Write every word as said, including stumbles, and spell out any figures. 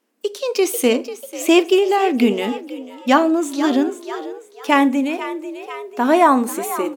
İkincisi, Sevgililer Günü, yalnızların kendini daha yalnız hissettiği